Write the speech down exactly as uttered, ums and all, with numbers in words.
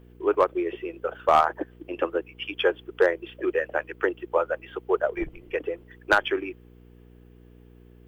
with what we are seeing thus far in terms of the teachers preparing the students and the principals and the support that we've been getting. Naturally,